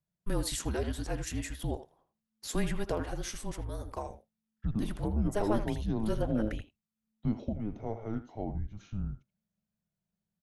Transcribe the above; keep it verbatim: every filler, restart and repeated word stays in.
没有基础了解，所以他就直接去做，所以就会导致他的试错成本很高，他就不不再换兵，不再再换兵。对，后面他还考虑就是